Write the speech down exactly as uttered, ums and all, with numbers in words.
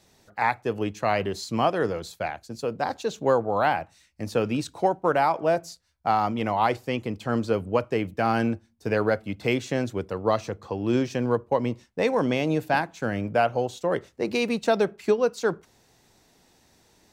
actively try to smother those facts. And so that's just where we're at. And so these corporate outlets, um, you know, I think in terms of what they've done to their reputations with the Russia collusion report, I mean, they were manufacturing that whole story. They gave each other Pulitzer